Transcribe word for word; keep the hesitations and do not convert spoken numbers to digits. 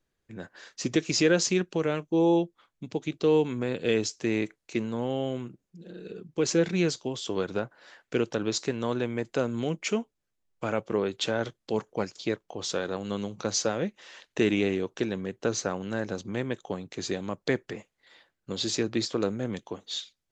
Na- Si te quisieras ir por algo un poquito, me- este, que no, eh, pues es riesgoso, ¿verdad? Pero tal vez que no le metan mucho para aprovechar por cualquier cosa, ¿verdad? Uno nunca sabe. Te diría yo que le metas a una de las meme coin que se llama Pepe. No sé si has visto las meme coins.